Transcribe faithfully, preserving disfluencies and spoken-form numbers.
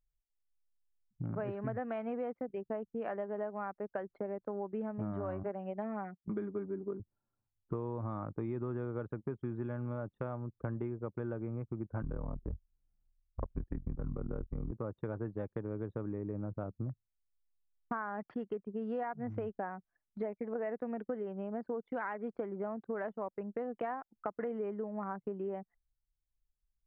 हम्म, वही इसमें मतलब मैंने भी ऐसा देखा है कि अलग अलग वहाँ पे कल्चर है, तो वो भी हम इंजॉय हाँ करेंगे ना। हाँ। बिल्कुल बिल्कुल। तो हाँ, तो ये दो जगह कर सकते हैं। स्विट्जरलैंड में अच्छा हम ठंडी के कपड़े लगेंगे क्योंकि ठंड है वहाँ पे, ऑफिस से इतनी ठंड बर्दाश्त नहीं होगी, तो अच्छे खासे जैकेट वगैरह सब ले लेना साथ में। हाँ ठीक है ठीक है, ये आपने हम्म, सही कहा। जैकेट वगैरह तो मेरे को लेनी है, मैं सोच रही हूँ आज ही चली जाऊँ थोड़ा शॉपिंग पे, तो क्या कपड़े ले लूँ वहाँ के लिए।